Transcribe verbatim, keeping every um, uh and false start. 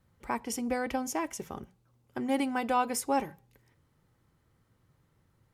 practicing baritone saxophone. I'm knitting my dog a sweater.